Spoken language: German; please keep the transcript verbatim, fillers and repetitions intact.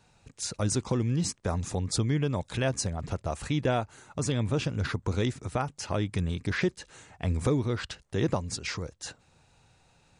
Also Kolumnist Bernd von Zumühlen erklärt senger Tata Frieda als engem wöchentliche Brief wat hei genee geschitt, eng Worecht, der ihr dann se schwet.